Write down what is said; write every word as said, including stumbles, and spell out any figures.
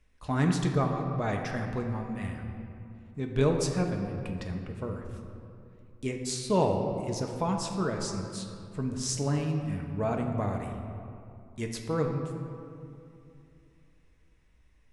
climbs to God by trampling on man. It builds heaven in contempt of earth. Its soul is a phosphorescence from the slain and rotting body. Its birth